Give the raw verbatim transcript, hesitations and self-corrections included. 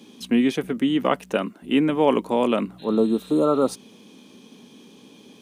Smyger sig förbi vakten, in i vallokalen och lägger flera röster.